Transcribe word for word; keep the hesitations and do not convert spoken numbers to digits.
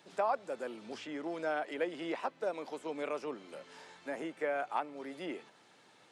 تعدد المشيرون إليه حتى من خصوم الرجل، ناهيك عن مريديه.